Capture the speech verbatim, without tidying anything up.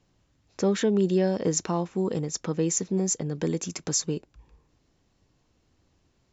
social media is powerful in its pervasiveness and ability to persuade